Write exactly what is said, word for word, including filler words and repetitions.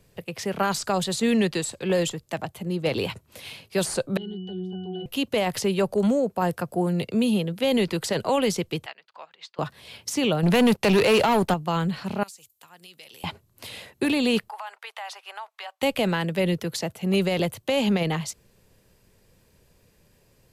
Esimerkiksi raskaus ja synnytys löysyttävät niveliä. Jos venyttelystä tulee kipeäksi joku muu paikka kuin mihin venytyksen olisi pitänyt kohdistua, silloin venyttely ei auta, vaan rasittaa niveliä. Yliliikkuvan pitäisikin oppia tekemään venytykset nivelet pehmeinä